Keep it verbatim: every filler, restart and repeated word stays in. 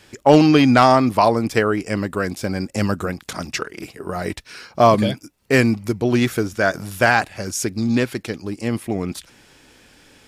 only non-voluntary immigrants in an immigrant country, right? Um, okay. And the belief is that that has significantly influenced